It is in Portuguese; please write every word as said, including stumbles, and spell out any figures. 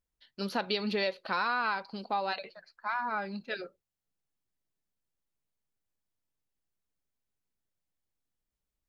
Não sabia onde eu ia ficar, com qual área que eu ia ficar, então.